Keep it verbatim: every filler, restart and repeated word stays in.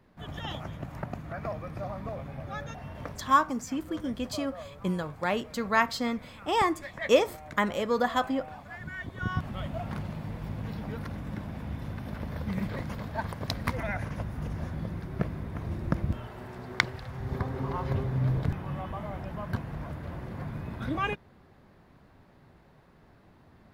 Talk and see if we can get you in the right direction, and if I'm able to help you.